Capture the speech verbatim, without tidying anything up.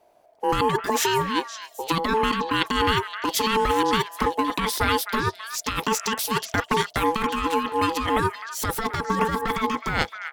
ਮੈਨੂੰ ਖੁਸ਼ੀ ਹੋਈ ਜਦੋਂ ਮੇਰੇ ਮਾਤਾ ਨੇ ਪਿਛਲੇ ਮਹੀਨੇ ਕੰਪਿਊਟਰ ਸਾਇੰਸ ਤੋਂ ਸਟੈਟਿਸਟਿਕਸ ਵਿੱਚ ਆਪਣਾ ਅੰਡਰਗ੍ਰੈਜੂਏਟ ਮੇਜਰ ਨੂੰ ਸਫਲਤਾਪੂਰਵਕ ਬਣਾ ਦਿੱਤਾ।